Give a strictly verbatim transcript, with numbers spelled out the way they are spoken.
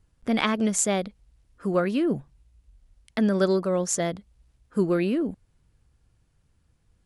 Then Agnes said, "Who are you?" And the little girl said, "Who are you?"